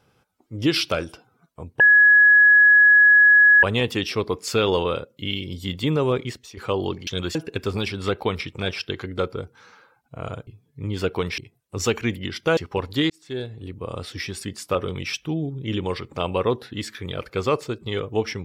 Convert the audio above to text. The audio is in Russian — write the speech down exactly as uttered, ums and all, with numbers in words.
Гештальт. Понятие чего-то целого и единого из психологии. Это значит закончить начатое когда-то а, не закончить. Закрыть гештальт, до сих пор действие, либо осуществить старую мечту, или может наоборот искренне отказаться от нее. В общем,